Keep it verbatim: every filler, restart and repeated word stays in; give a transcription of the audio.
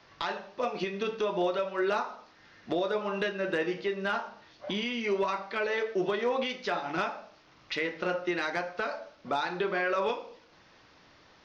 അല്പം ഹിന്ദുത്വ ബോധമുള്ള ബോധമുണ്ടെന്ന് ധരിക്കുന്ന ഈ യുവാക്കളെ ഉപയോഗിച്ചാണ് ക്ഷേത്രത്തിനകത്ത് ബാൻഡ് മേളവും